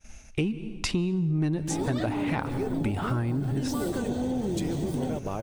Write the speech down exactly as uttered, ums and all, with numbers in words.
eighteen minutes and a half behind his